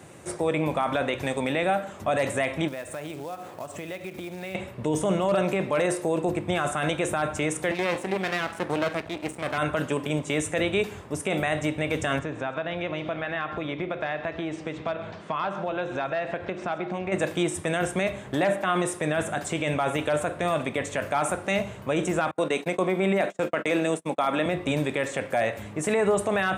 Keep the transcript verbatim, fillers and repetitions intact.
Scoring मुकाबला देखने को मिलेगा और एग्जैक्टली वैसा ही हुआ। ऑस्ट्रेलिया की टीम ने दो सौ नौ रन के बड़े स्कोर को कितनी आसानी के साथ चेस कर लिया, इसलिए मैंने आपसे बोला था कि इस मैदान पर जो टीम चेस करेगी उसके मैच जीतने के चांसेस ज़्यादा रहेंगे। वहीं पर मैंने आपको ये भी बताया था कि इस पिच पर फास्ट बॉलर्स ज़्यादा इफेक्टिव साबित होंगे, जबकि स्पिनर्स में लेफ्ट आर्म स्पिनर्स अच्छी गेंदबाजी कर सकते हैं और विकेट्स चटका सकते हैं। वही चीज़ आपको देखने को भी मिली, अक्षर पटेल ने उस मुकाबले में तीन विकेट्स चटकाए। इसलिए दोस्तों मैं आप